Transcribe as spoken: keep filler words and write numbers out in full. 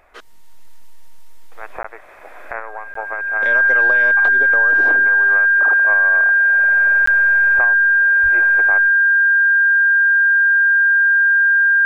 And I'm going to land to the north.